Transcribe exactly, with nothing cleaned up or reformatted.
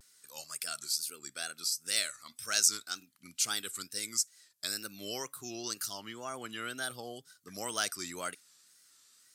oh my god, this is really bad. I'm just there. I'm present. I'm, I'm trying different things. And then the more cool and calm you are when you're in that hole, the more likely you are to